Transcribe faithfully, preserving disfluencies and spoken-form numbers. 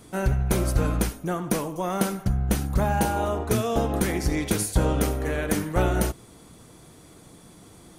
He's the number one. Crowd go crazy just to look at him run.